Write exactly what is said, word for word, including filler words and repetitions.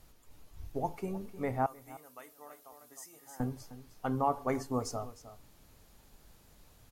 Walking may have been a byproduct of busy hands and not vice versa.